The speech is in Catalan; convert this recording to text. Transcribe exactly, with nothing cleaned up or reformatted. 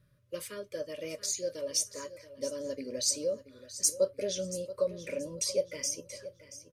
La falta de reacció de l'Estat davant la violació es pot presumir com renúncia tàcita.